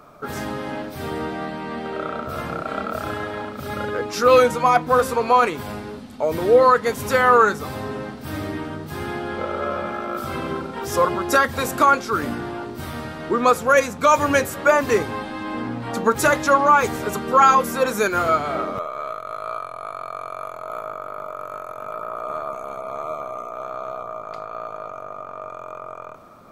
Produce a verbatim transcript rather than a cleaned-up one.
uh, trillions of my personal money on the war against terrorism. Uh, so to protect this country, we must raise government spending to protect your rights as a proud citizen. Uh,